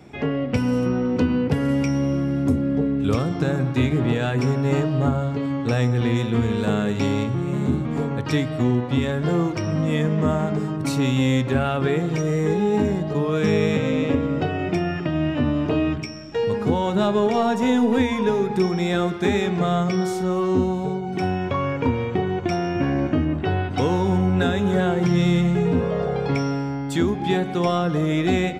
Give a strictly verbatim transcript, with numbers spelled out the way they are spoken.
Luantan tiga ini mah lain kali luin lain. Adikku piano nyema cida be koe. Makoda bawa jen wilo dunia te mamso. Oh naya ye, jupya tua lere